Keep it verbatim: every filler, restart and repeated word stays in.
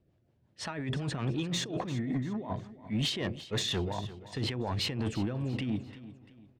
鲨鱼通常因受困于渔网、鱼线而死亡。这些网线的主要目的